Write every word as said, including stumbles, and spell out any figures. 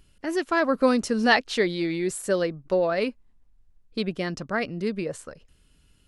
As if I were going to lecture you, you silly boy. He began to brighten dubiously.